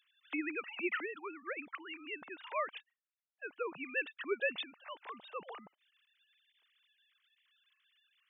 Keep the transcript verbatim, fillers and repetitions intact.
feeling of hatred was rankling in his heart, as though he meant to avenge himself on someone.